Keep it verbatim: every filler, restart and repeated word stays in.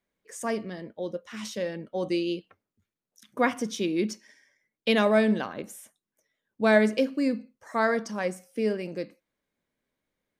excitement or the passion or the gratitude in our own lives. Whereas if we prioritize feeling good